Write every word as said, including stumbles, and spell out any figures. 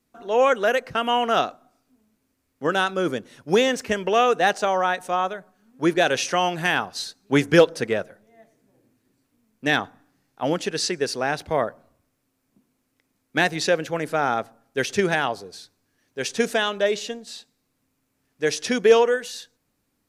Lord, let it come on up. We're not moving. Winds can blow. That's all right, Father. We've got a strong house we've built together. Now, I want you to see this last part. Matthew seven twenty-five, there's two houses. There's two foundations. There's two builders.